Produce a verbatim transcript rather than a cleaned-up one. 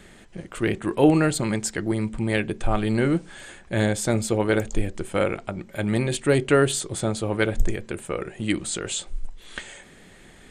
creator owner som vi inte ska gå in på mer i detalj nu. Eh, sen så har vi rättigheter för ad- administrators och sen så har vi rättigheter för users.